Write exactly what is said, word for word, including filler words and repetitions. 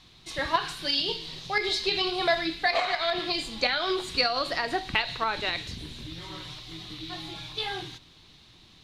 Mister Huxley, we're just giving him a refresher on his down skills as a pet project.